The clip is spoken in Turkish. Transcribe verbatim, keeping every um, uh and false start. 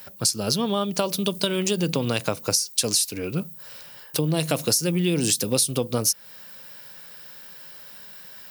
yapması lazım ama Hamit Altıntop'tan önce de Dolunay Kafkas çalıştırıyordu. Dolunay Kafkas'ı da biliyoruz işte basın toplantısı.